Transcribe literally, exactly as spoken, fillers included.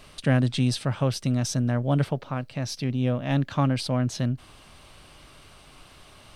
Strategies for hosting us in their wonderful podcast studio, and Connor Sorensen.